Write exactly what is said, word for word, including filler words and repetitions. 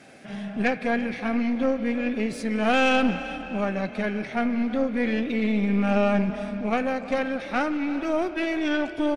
لك الحمد بالإسلام ولك الحمد بالإيمان ولك الحمد بالقرآن.